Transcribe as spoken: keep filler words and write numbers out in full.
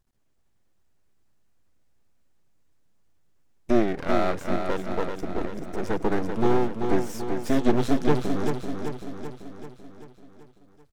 Sí, ah, sí, tal cual, tal cual. O sea, por ejemplo, pues sí, yo no soy clásico.